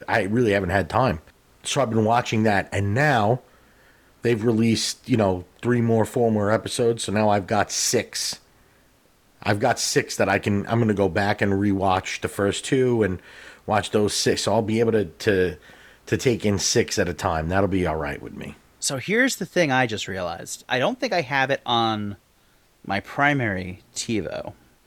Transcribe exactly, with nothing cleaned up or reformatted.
I really haven't had time. So I've been watching that, and now they've released, you know, three more, four more episodes, so now I've got six. I've got six that I can, I'm going to go back and rewatch the first two and watch those six. So I'll be able to, to, to take in six at a time. That'll be all right with me. So here's the thing I just realized. I don't think I have it on my primary TiVo.